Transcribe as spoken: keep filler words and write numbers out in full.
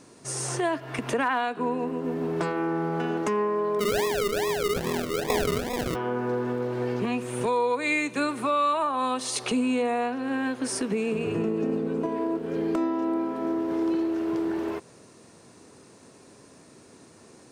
que trago. Foi de vós que a recebi.